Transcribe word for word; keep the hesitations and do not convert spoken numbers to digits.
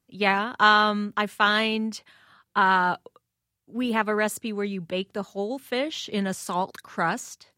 Yeah. Um, I find uh, we have a recipe where you bake the whole fish in a salt crust.